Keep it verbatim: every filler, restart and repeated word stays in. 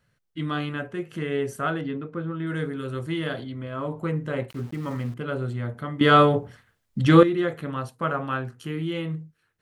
Imagínate que estaba leyendo pues un libro de filosofía y me he dado cuenta de que últimamente la sociedad ha cambiado. Yo diría que más para mal que bien,